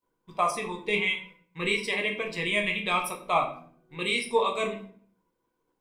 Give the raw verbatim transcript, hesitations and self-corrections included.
मुतासिर होते हैं। मरीज चेहरे पर झर्रियाँ नहीं डाल सकता। मरीज को अगर